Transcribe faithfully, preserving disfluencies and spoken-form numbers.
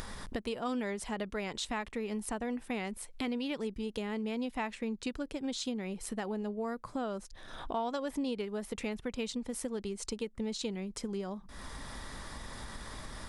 But the owners had a branch factory in southern France and immediately began manufacturing duplicate machinery so that when the war closed, all that was needed was the transportation facilities to get the machinery to Lille.